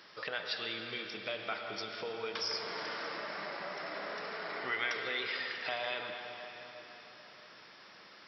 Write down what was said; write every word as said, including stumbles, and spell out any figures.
I can actually move the bed backwards and forwards remotely. Um,